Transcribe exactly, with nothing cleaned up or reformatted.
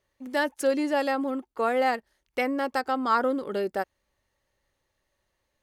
एकदां चली जाल्या म्हूण कळल्यार तेन्ना ताका मारून उडयतात.